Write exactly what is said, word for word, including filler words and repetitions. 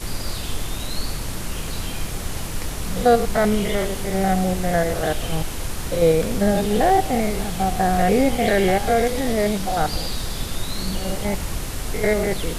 Los familiares eran una de razón. Eh, en realidad, eh, la paternalidad en realidad florece de vez en cuando. Entonces, creo que sí.